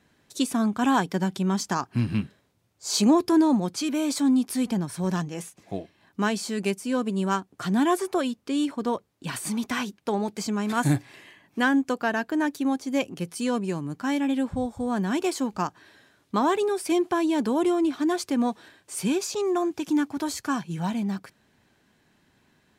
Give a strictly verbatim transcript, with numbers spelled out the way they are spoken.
キキさんからいただきました、うんうん、仕事のモチベーションについての相談です。毎週月曜日には必ずと言っていいほど休みたいと思ってしまいますなんとか楽な気持ちで月曜日を迎えられる方法はないでしょうか。周りの先輩や同僚に話しても精神論的なことしか言われなく